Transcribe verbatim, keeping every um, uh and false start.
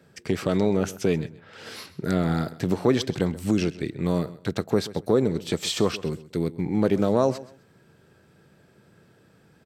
кайфанул на сцене. А, ты выходишь, ты прям выжатый, но ты такой спокойный, вот у тебя все, что ты вот мариновал,